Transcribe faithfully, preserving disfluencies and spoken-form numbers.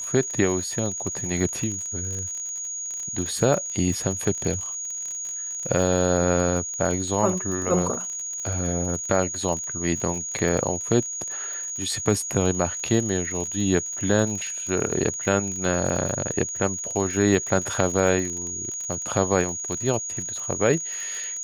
En fait, il y a aussi un côté négatif euh, de ça et ça me fait peur. Euh, par Comme, exemple, comme quoi? euh, par exemple, oui. Donc, euh, en fait, je sais pas si tu as remarqué, mais aujourd'hui, il y a plein de, ch- il y a plein de, euh, il y a plein de projets, il y a plein de travail ou, enfin, travail, on peut dire, type de travail,